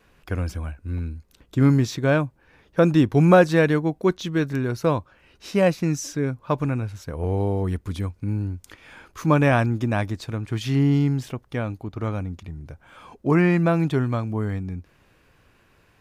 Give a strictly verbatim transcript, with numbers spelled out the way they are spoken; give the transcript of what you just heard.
결혼생활. 음. 김은미 씨가요. 현디 봄맞이하려고 꽃집에 들려서 히아신스 화분 하나 샀어요. 오, 예쁘죠. 음. 품 안에 안긴 아기처럼 조심스럽게 안고 돌아가는 길입니다. 올망졸망 모여있는